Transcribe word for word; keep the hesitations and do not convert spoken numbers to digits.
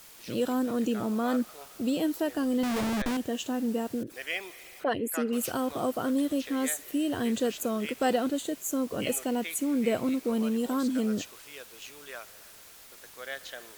im Iran und im Oman wie im vergangenen Jahr weiter steigen werden. Raisi wies auch auf Amerikas Fehleinschätzung bei der Unterstützung und Eskalation der Unruhen im Iran hin.